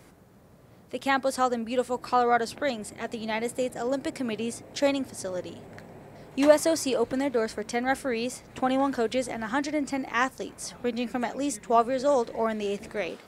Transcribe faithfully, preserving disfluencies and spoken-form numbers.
The camp was held in beautiful Colorado Springs at the United States Olympic Committee's training facility. U S O C opened their doors for ten referees, twenty-one coaches, and one hundred ten athletes, ranging from at least twelve years old or in the eighth grade.